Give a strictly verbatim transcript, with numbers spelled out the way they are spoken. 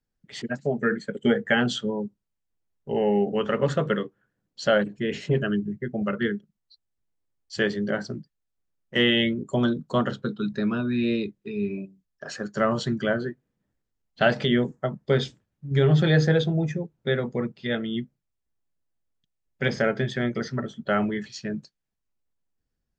Quisieras como priorizar tu descanso o u otra cosa, pero sabes que también tienes que compartir. Se siente bastante. En- con, el- con respecto al tema de eh, hacer trabajos en clase, sabes que yo, ah, pues, yo no solía hacer eso mucho, pero porque a mí prestar atención en clase me resultaba muy eficiente.